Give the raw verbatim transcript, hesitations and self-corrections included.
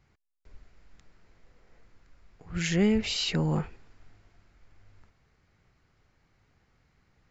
уже все